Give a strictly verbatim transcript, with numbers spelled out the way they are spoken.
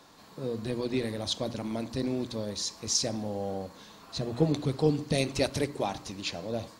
Devo dire che la squadra ha mantenuto e, e siamo, siamo comunque contenti a tre quarti, diciamo, dai.